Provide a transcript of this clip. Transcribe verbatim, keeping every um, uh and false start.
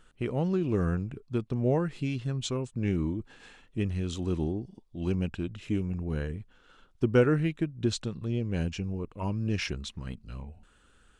He only learned that the more he himself knew in his little, limited human way, the better he could distantly imagine what omniscience might know.